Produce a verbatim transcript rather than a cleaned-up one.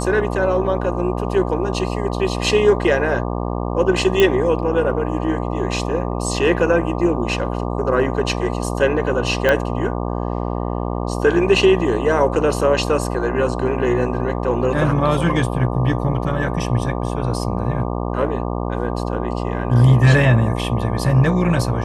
Mesela bir tane Alman kadını tutuyor kolundan, çekiyor götürüyor. Hiçbir şey yok yani ha. O da bir şey diyemiyor. Onunla beraber yürüyor gidiyor işte. Şeye kadar gidiyor bu iş artık. O kadar ayyuka çıkıyor ki Stalin'e kadar şikayet gidiyor. Stalin de şey diyor. Ya o kadar savaşta askerler, biraz gönül eğlendirmek de onlara yani da... mazur gösteriyor. Bir komutana yakışmayacak bir söz aslında değil mi? Tabii. Evet tabii ki yani. Lidere yani yakışmayacak. Sen ne uğruna savaşıyorsun?